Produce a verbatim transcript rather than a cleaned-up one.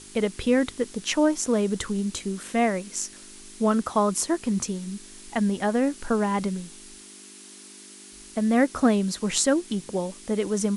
it appeared that the choice lay between two fairies, one called Serpentine and the other Paradine. And their claims were so equal that it was impossible